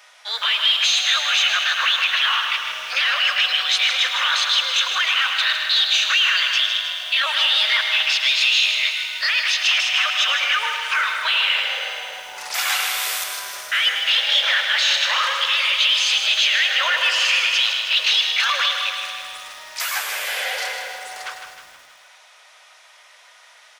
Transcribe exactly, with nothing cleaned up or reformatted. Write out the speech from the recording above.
By the explosion of the Great Clock, now you can use them to cross into and out of each reality. Okay, enough exposition. Let's test out your new firmware. I'm picking up a strong energy signature in your vicinity. Keep going.